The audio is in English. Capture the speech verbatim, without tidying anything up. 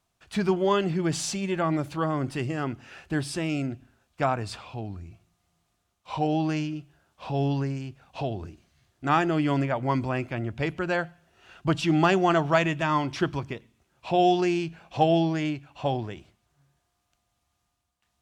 To the one who is seated on the throne, to him, they're saying, God is holy. Holy, holy, holy. Now, I know you only got one blank on your paper there, but you might want to write it down triplicate. Holy, holy, holy.